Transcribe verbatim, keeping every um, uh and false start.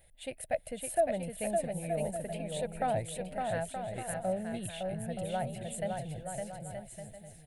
She expected she so many things so of New York that each surprise should have its own niche in her delight and sentiments.